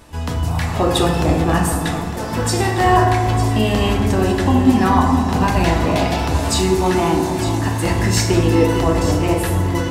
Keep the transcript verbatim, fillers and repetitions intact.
好調になります。こちらが、えー、といっぽんめの我が家でじゅうごねん活躍している包丁です。